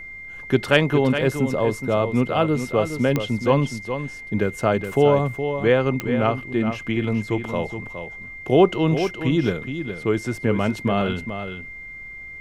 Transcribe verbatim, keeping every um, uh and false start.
Getränke und Essensausgaben und alles, was Menschen sonst in der Zeit vor, während und nach den Spielen so brauchen. Brot und Spiele, so ist es mir manchmal